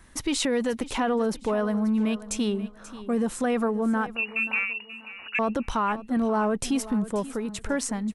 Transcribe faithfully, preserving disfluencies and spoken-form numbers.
Please be sure that the kettle is boiling when you make tea, or the flavor will not fill the pot, and allow a teaspoonful for each person.